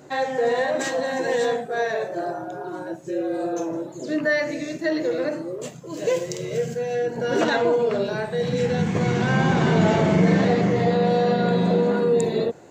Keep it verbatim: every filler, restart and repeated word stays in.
वृंदाजी की विठल कर लो उसके